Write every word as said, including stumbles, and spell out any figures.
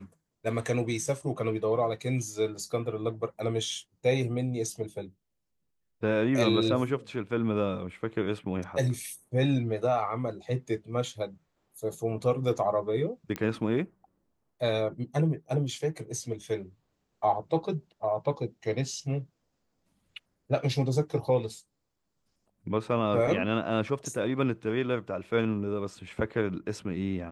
لما كانوا بيسافروا وكانوا بيدوروا على كنز الاسكندر الاكبر. انا مش تايه مني اسم الفيلم. تقريبا، بس انا ما الف... شفتش الفيلم ده، مش فاكر اسمه ايه حتى. الفيلم ده عمل حتة مشهد في, في مطاردة عربية. ده كان اسمه ايه؟ آه انا م- انا مش فاكر اسم الفيلم. اعتقد اعتقد كان اسمه، لا مش متذكر خالص. بس انا يعني تمام. انا انا شفت تقريبا التريلر بتاع الفيلم ده، بس مش فاكر الاسم ايه يعني.